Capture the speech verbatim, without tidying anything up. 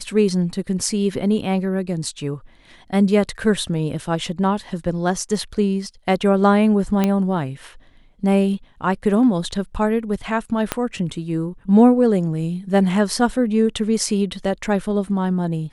reason to conceive any anger against you, and yet curse me if I should not have been less displeased at your lying with my own wife. Nay, I could almost have parted with half my fortune to you more willingly than have suffered you to receive that trifle of my money.